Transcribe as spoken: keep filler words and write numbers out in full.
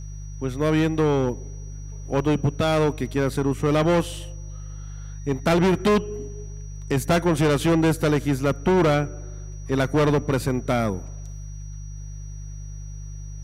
Pues no habiendo otro diputado que quiera hacer uso de la voz, en tal virtud está a consideración de esta legislatura el acuerdo presentado.